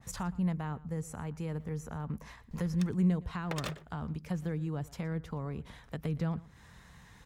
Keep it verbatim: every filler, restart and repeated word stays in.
talking about this idea that there's um, there's really no power um, because they're U S territory, that they don't